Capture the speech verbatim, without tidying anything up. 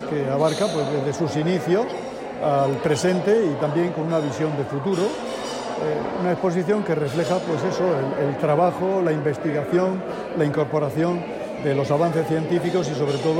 Que abarca pues, desde sus inicios al presente y también con una visión de futuro. Eh, una exposición que refleja pues eso, el, el trabajo, la investigación, la incorporación de los avances científicos y sobre todo